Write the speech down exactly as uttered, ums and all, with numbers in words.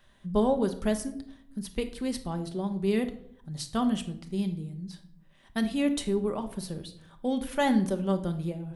Ball was present, conspicuous by his long beard, an astonishment to the Indians. And here too were officers, old friends of Laudonnière,